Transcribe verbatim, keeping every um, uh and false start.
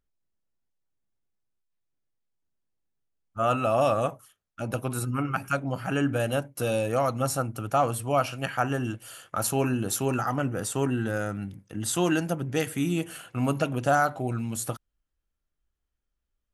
اه لا اه اه انت كنت زمان محتاج محلل بيانات، آه، يقعد مثلا بتاع اسبوع عشان يحلل على سوق ال- سوق العمل بقى، سوق ال- آم، السوق اللي انت بتبيع فيه المنتج بتاعك والمستخدم.